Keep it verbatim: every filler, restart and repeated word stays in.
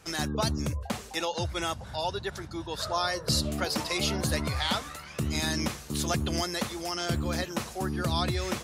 on that button, it'll open up all the different Google Slides presentations that you have and select the one that you want to go ahead and record your audio and